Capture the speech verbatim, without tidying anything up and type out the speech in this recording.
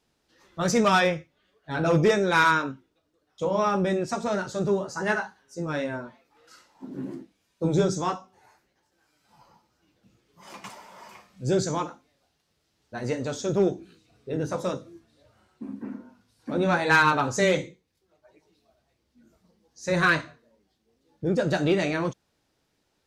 Vâng, xin mời à, đầu tiên là chỗ bên Sóc Sơn ạ, Xuân Thu ạ, xã Nhất ạ. Xin mời à, Tùng Dương Sport. Dương Sport ạ, đại diện cho Xuân Thu đến từ Sóc Sơn. Có như vậy là bảng C, C hai. Đứng chậm chậm tí để anh em